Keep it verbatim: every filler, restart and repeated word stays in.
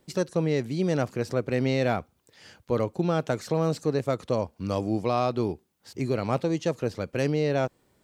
Výsledkom je výmena v kresle premiéra. Po roku má tak Slovensko de facto novú vládu. Z Igora Matoviča v kresle premiéra